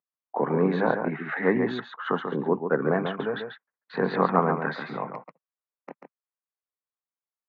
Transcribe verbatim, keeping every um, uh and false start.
cornisa i fris sostingut per mènsules sense ornamentació.